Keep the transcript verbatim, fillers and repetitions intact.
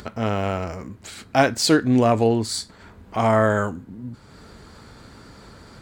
uh, at certain levels are